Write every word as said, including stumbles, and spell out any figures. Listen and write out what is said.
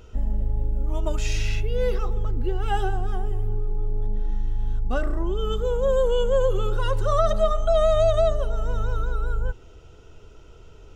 ומושיע ומגן, ברוך אתה אדוני.